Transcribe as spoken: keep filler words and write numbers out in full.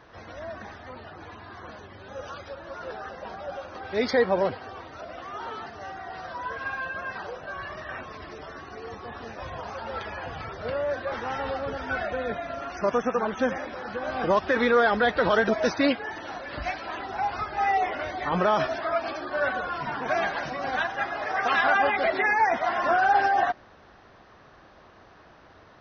এই সেই ভবন। শত শত মানুষের রক্তের বিনিময়ে আমরা একটা ঘরে ঢুকতেছি। আমরা